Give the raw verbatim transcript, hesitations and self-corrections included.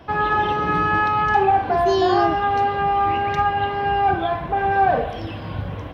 Kasi